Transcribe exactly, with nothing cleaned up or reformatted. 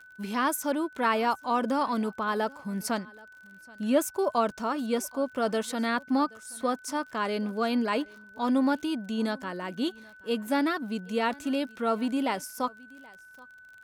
भ्यासहरू प्रायः अर्ध-अनुपालक हुन्छन्, यसको अर्थ यसको प्रदर्शनात्मक, स्वच्छ कार्यान्वयनलाई अनुमति दिनाका लागि एकजना विद्यार्थीले प्रविधिलाई सक्